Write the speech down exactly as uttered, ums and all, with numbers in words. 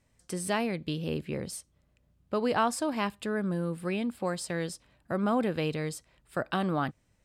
desired behaviors, but we also have to remove reinforcers or motivators for unwanted.